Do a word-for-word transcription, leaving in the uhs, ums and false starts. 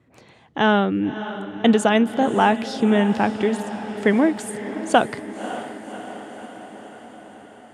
Um, and designs that lack human factors frameworks suck.